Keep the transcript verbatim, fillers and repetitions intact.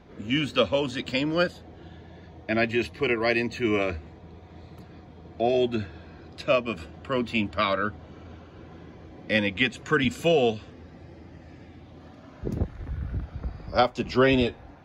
used the hose it came with, and I just put it right into a old tub of protein powder, and it gets pretty full. I have to drain it